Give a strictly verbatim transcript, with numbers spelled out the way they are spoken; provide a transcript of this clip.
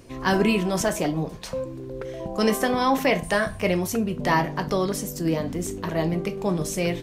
abrirnos hacia el mundo. Con esta nueva oferta queremos invitar a todos los estudiantes a realmente conocer